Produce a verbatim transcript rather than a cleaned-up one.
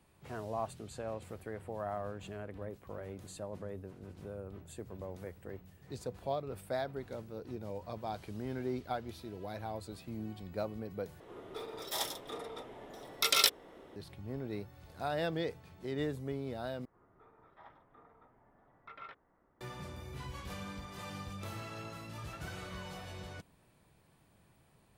kind of lost themselves for three or four hours, you know, had a great parade and celebrated the, the Super Bowl victory. It's a part of the fabric of the, you know, of our community. Obviously, the White House is huge in government, but this community, I am it. It is me. I am.